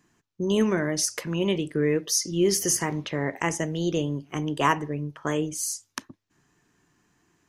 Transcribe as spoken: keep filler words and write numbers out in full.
Numerous community groups use the center as a meeting and gathering place.